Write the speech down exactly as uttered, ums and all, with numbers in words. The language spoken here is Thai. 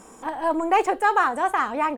เออเออมึงได้ชุดเจ้าบ่าวเจ้าสาวยัง